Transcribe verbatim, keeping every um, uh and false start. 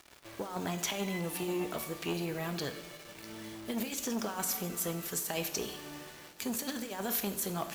while maintaining a view of the beauty around it. Invest in glass fencing for safety. Consider the other fencing options